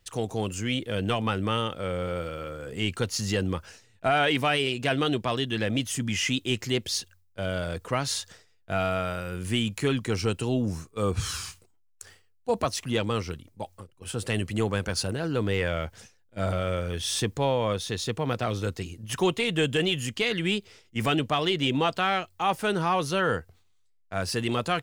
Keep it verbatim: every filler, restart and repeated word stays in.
ce qu'on conduit euh, normalement euh, et quotidiennement. Euh, il va également nous parler de la Mitsubishi Eclipse euh, Cross, euh, véhicule que je trouve euh, pas particulièrement joli. Bon, en tout cas, ça, c'est une opinion bien personnelle, là, mais euh, euh, c'est pas, c'est, c'est pas ma tasse de thé. Du côté de Denis Duquet, lui, il va nous parler des moteurs Offenhauser. Euh, c'est des moteurs